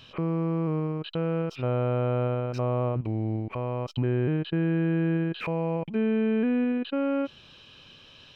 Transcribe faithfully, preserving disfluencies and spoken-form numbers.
숫자자 전부 다 메시지 서비스